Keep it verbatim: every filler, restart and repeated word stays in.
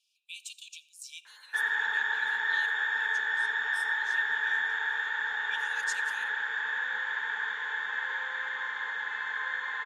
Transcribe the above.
Behçet hocamız yeni